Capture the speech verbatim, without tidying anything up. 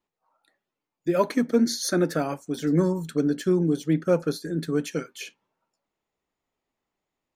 The occupant's cenotaph was removed when the tomb was repurposed into a church.